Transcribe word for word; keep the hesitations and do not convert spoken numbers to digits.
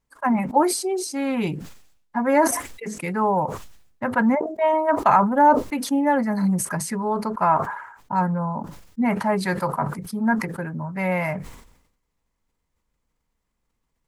確かに美味しいし、食べやすいですけど、やっぱ年々やっぱ油って気になるじゃないですか。脂肪とか、あの、ね、体重とかって気になってくるので、